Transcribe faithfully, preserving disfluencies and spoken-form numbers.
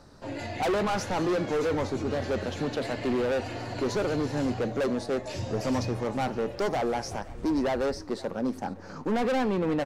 Además, también podremos disfrutar de otras muchas actividades que se organizan y que en Play Music les vamos a informar de todas las actividades que se organizan. Una gran iluminación